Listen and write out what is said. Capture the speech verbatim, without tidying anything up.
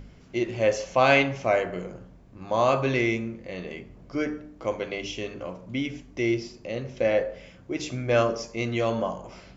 IT has fine fibre marbling and A good combination of beef taste and fat which melts in your mouth